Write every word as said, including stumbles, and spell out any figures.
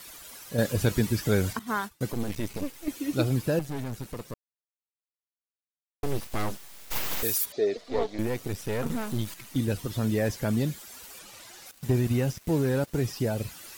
Eh, serpientes credos. Ajá. Me convenciste. Las amistades deberían ser por todo. Este, te ayude a crecer y, y las personalidades cambien. Deberías poder apreciar